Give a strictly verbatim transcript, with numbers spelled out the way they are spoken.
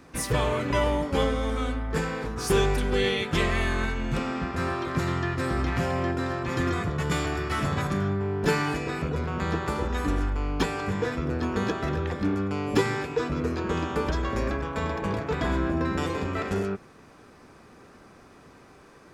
It's for no one, slipped away again.